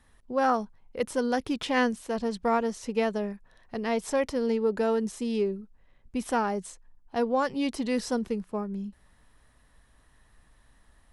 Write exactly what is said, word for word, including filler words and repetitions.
Well, it's a lucky chance that has brought us together, and I certainly will go and see you. Besides, I want you to do something for me.